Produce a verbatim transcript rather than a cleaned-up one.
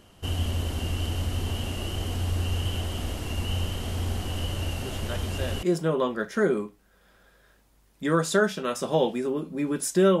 Which, like you said, is no longer true. Your assertion as a whole, we, we would still